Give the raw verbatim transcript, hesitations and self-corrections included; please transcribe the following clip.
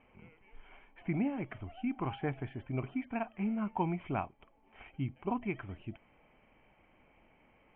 Στη νέα εκδοχή προσέθεσε στην ορχήστρα ένα ακόμη φλάουτ. Η πρώτη εκδοχή